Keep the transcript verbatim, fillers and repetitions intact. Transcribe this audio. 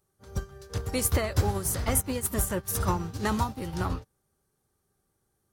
Vi ste uz S B S na srpskom, na mobilnom.